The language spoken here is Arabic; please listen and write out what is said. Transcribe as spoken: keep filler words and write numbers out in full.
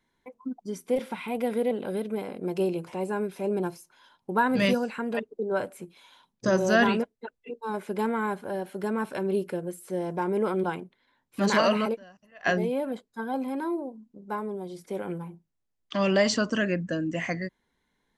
ماجستير في حاجة غير ال- غير م- مجالي. كنت عايزة أعمل في علم نفس، وبعمل فيه هو ماشي. الحمد لله دلوقتي. تهزري؟ وبعمله في جامعة في جامعة في أمريكا، بس بعمله أونلاين. ما فأنا شاء قاعدة الله، حاليا ده حلو في قوي. الكلية بشتغل هنا وبعمل ماجستير أونلاين. والله شاطرة جدا، دي حاجة